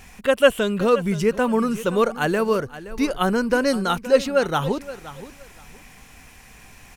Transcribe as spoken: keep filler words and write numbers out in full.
नायकाचा संघ विजेता म्हणून समोर आल्यावर ती आनंदाने नाचल्याशिवाय राहोत?